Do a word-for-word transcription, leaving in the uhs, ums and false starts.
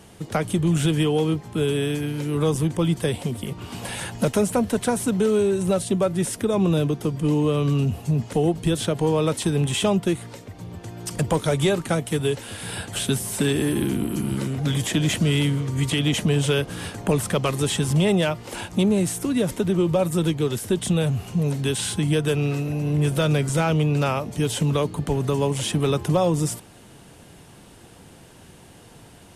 Taki był żywiołowy y, rozwój Politechniki. Natomiast tamte czasy były znacznie bardziej skromne, bo to była um, po, pierwsza połowa lat siedemdziesiątych. Epoka Gierka, kiedy wszyscy y, liczyliśmy i widzieliśmy, że Polska bardzo się zmienia. Niemniej studia wtedy były bardzo rygorystyczne, gdyż jeden niezdany egzamin na pierwszym roku powodował, że się wylatywało ze studiów.